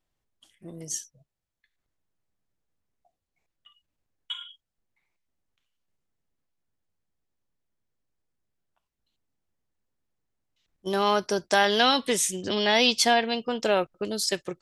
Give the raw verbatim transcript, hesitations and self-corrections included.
Eso. No, total, no, pues una dicha haberme encontrado con usted porque